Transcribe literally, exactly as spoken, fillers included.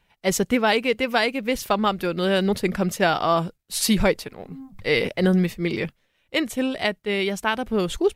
Altså, det var ikke, det var ikke vist for mig, om det var noget, jeg nogensinde kom til at sige højt til nogen, øh, andet end min familie. Indtil, at øh, jeg starter på skuespil.